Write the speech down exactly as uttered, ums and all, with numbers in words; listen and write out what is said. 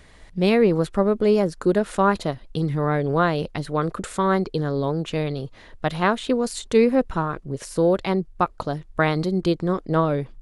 Mary was probably as good a fighter in her own way as one could find in a long journey, but how she was to do her part with sword and buckler Brandon did not know.